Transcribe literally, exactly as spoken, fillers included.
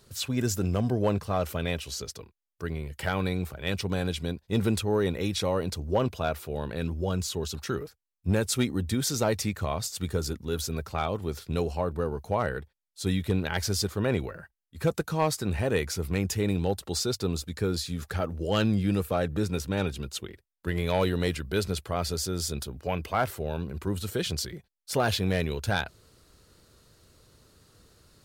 Suite is the number one cloud financial system, bringing accounting, financial management, inventory, and H R into one platform and one source of truth. NetSuite reduces I T costs because it lives in the cloud with no hardware required, so you can access it from anywhere. You cut the cost and headaches of maintaining multiple systems because you've got one unified business management suite. Bringing all your major business processes into one platform improves efficiency, slashing manual tasks.